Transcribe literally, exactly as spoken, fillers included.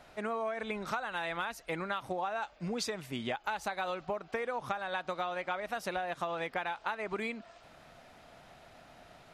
De nuevo Erling Haaland, además, en una jugada muy sencilla. Ha sacado el portero, Haaland la ha tocado de cabeza, se la ha dejado de cara a De Bruyne.